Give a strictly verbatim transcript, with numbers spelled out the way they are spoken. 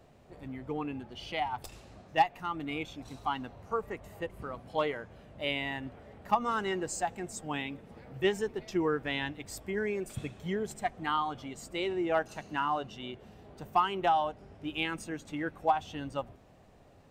and you're going into the shaft, that combination can find the perfect fit for a player. And come on into Second Swing, visit the tour van, experience the Gears technology, state-of-the-art technology, to find out the answers to your questions of